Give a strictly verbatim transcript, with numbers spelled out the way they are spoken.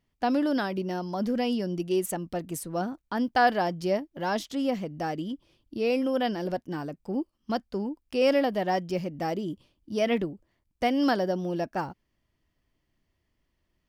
ತಮಿಳುನಾಡಿನ ಮಧುರೈಯೊಂದಿಗೆ ಸಂಪರ್ಕಿಸುವ ಅಂತಾರಾಜ್ಯ ರಾಷ್ಟ್ರೀಯ ಹೆದ್ದಾರಿ ಏಳುನೂರ ನಲವತ್ತ್ನಾಲ್ಕು ಮತ್ತು ಕೇರಳದ ರಾಜ್ಯ ಹೆದ್ದಾರಿ ಎರಡು ತೆನ್ಮಲದ ಮೂಲಕ